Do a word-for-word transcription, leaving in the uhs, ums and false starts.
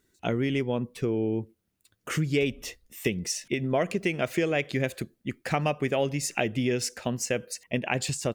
I really want to create things. In marketing, I feel like you have to, you come up with all these ideas, concepts, and I just thought,